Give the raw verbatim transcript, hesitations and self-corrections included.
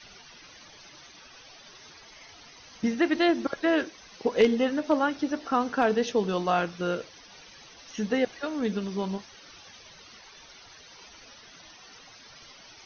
Bizde bir de böyle ko- ellerini falan kesip kan kardeş oluyorlardı. Siz de yapıyor muydunuz onu?